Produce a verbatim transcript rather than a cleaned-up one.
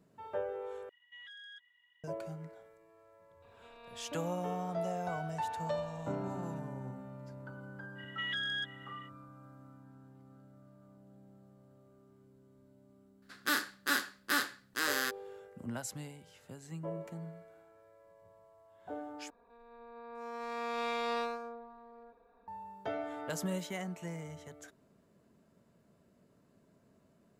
Der Sturm, der um mich tobt. Nun lass mich versinken. Lass mich endlich ertrinken.